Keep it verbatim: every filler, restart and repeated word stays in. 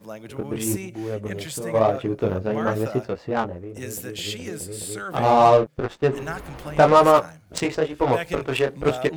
language. What we see interesting about Martha is that she is serving and not complaining all the time. Back in uh,